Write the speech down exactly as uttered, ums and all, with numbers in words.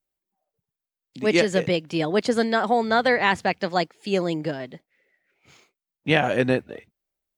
Which yeah, is a big deal, which is a no- whole nother aspect of like feeling good. Yeah, and it